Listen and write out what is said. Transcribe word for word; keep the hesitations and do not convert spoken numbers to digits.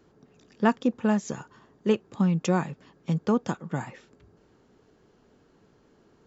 Lucky Plaza Lakepoint Drive and Toh Tuck Drive